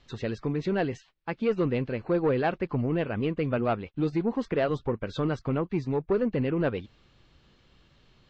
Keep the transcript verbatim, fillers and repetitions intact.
sociales convencionales. Aquí es donde entra en juego el arte como una herramienta invaluable. Los dibujos creados por personas con autismo pueden tener una belleza